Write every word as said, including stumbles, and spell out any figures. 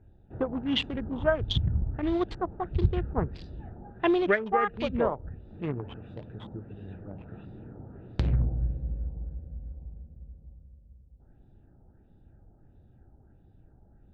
that we use for the desserts. I mean, what's the fucking difference? I mean, it's chocolate milk. Man, we're so fucking stupid in that restaurant.